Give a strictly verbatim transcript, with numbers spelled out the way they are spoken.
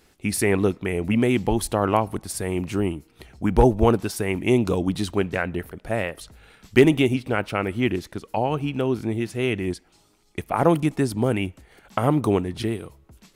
He's saying, look, man, we may both start off with the same dream. We both wanted the same end goal. We just went down different paths. Then again, he's not trying to hear this because all he knows in his head is, if I don't get this money, I'm going to jail.